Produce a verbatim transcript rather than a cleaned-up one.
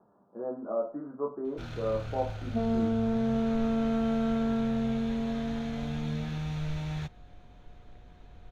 And then uh, three people pay the fourth seat free.